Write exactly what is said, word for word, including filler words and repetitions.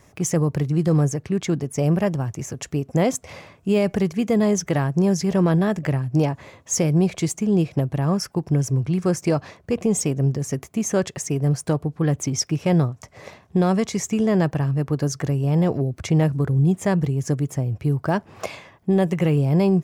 ki se bo predvidoma zaključil decembra dva tisoč petnajst, je predvidena izgradnja oziroma nadgradnja sedmih čistilnih naprav s skupno zmogljivostjo petinsedemdeset tisoč sedemsto populacijskih enot. Nove čistilne naprave bodo zgrajene v občinah Borovnica, Brezovica in Pivka. Nadgrajene in